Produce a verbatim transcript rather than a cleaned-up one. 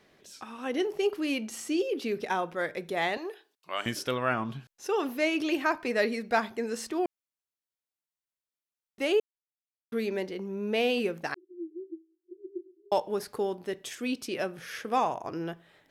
Oh, I didn't think we'd see Duke Albert again. Well, he's still around. So I'm vaguely happy that he's back in the story. They agreement in May of that, what was called the Treaty of Schwan,